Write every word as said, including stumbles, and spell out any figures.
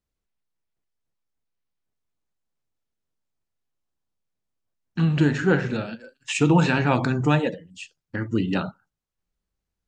嗯，对，确实的，学东西还是要跟专业的人学，还是不一样的。